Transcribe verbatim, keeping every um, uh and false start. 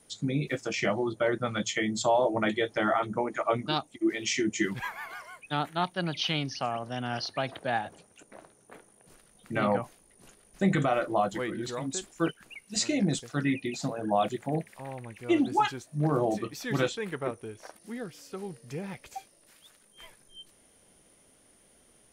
ask me if the shovel is better than the chainsaw, when I get there, I'm going to ungroup not, you and shoot you. Not, not than a chainsaw, than a spiked bat. No. Think about it logically. Wait, you dropped it? For, this game is pretty decently logical. Oh my god, In this what is just... world? Seriously, would think about this. We are so decked.